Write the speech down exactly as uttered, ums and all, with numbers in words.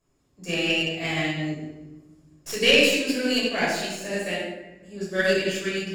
day, and today she was really impressed. She says that he was very intrigued